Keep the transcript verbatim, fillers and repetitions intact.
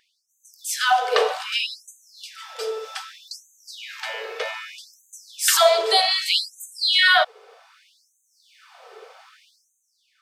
talking something.